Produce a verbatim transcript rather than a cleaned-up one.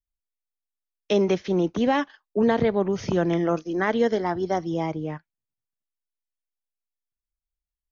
En definitiva, una revolución en lo ordinario de la vida diaria.